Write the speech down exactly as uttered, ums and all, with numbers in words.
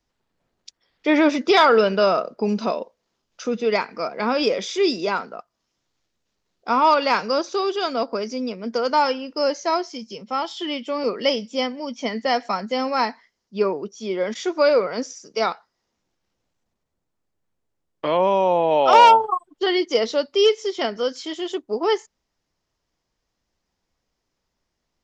这就是第二轮的公投，出去两个，然后也是一样的。然后两个搜证的回击，你们得到一个消息，警方势力中有内奸，目前在房间外有几人，是否有人死掉？哦哦，这里解说第一次选择其实是不会死。